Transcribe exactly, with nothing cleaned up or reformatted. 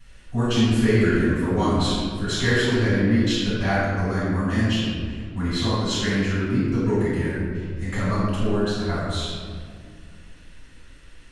Fortune favored him for once, for scarcely had he reached the back of the Langmore mansion when he saw the stranger leap the brook again and come up towards the house.